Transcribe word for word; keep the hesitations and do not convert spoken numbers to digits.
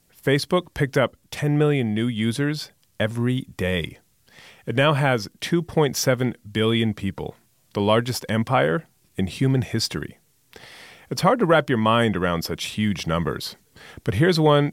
Facebook picked up ten million new users every day. It now has two point seven billion people, the largest empire in human history. It's hard to wrap your mind around such huge numbers, but here's one